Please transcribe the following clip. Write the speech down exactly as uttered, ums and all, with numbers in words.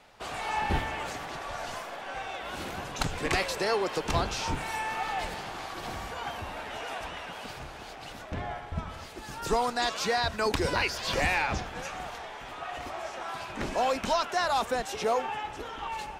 Connects there with the punch. Throwing that jab, no good. Nice jab. Oh, he blocked that offense, Joe.